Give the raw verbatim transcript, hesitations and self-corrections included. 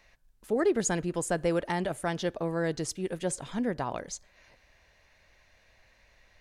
forty percent of people said they would end a friendship over a dispute of just one hundred dollars.